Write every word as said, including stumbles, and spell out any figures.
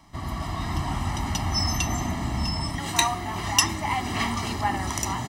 Welcome back to N B C Weather Plus.